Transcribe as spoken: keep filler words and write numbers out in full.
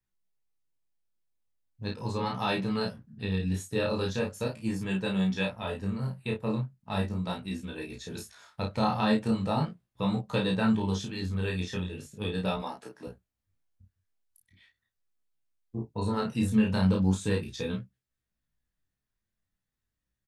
Evet, o zaman Aydın'ı e, listeye alacaksak İzmir'den önce Aydın'ı yapalım. Aydın'dan İzmir'e geçeriz. Hatta Aydın'dan Pamukkale'den dolaşıp İzmir'e geçebiliriz. Öyle daha mantıklı. O zaman İzmir'den de Bursa'ya geçelim.